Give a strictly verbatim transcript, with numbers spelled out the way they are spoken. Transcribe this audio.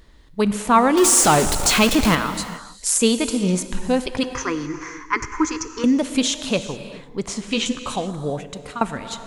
When thoroughly soaked, take it out. See that it is perfectly clean and put it in the fish kettle with sufficient cold water to cover it.